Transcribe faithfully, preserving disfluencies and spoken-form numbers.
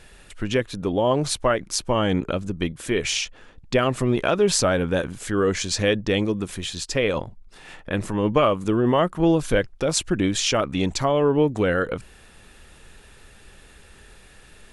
projected the long spiked spine of the big fish. Down from the other side of that ferocious head dangled the fish's tail, and from above the remarkable effect thus produced shot the intolerable glare of